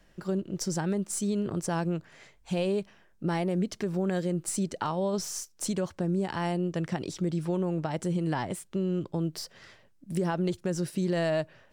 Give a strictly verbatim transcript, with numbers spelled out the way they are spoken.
Gründen zusammenziehen und sagen, hey, meine Mitbewohnerin zieht aus, zieh doch bei mir ein, dann kann ich mir die Wohnung weiterhin leisten und wir haben nicht mehr so viele